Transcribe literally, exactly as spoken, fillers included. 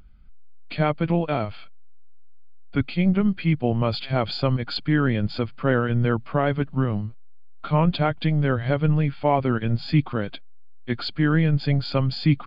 Capital F. The kingdom people must have some experience of prayer in their private room, contacting their Heavenly Father in secret, experiencing some secret